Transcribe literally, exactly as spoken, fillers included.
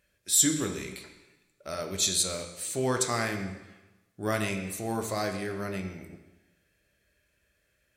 Super League, uh, which is a four-time running, four or five-year running